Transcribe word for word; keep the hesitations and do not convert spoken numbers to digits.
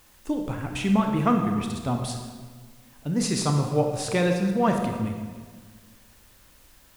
Thought perhaps you might be hungry, Mister Stumps, and this is some of what the skeleton's wife gave me.